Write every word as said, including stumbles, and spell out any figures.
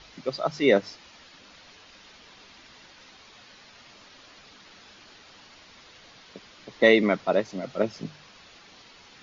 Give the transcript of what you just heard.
¿Qué cosas hacías? Ok, me parece, me parece.